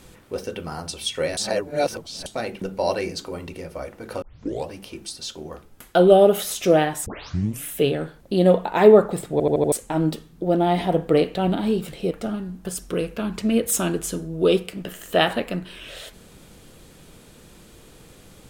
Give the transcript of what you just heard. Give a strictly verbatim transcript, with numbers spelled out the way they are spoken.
with the demands of stress. Despite the body is going to give out because the body keeps the score. A lot of stress, fear. You know, I work with words, and when I had a breakdown, I even hate down this breakdown. To me, it sounded so weak and pathetic, and